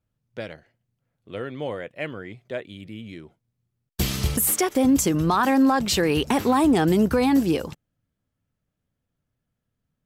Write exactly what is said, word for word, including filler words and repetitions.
better. Learn more at emory dot e d u. Step into modern luxury at Langham in Grandview.